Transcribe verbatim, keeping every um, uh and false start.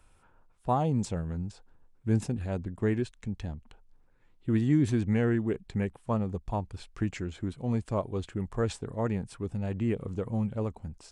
Fine sermons Vincent had the greatest contempt. He would use his merry wit to make fun of the pompous preachers whose only thought was to impress their audience with an idea of their own eloquence.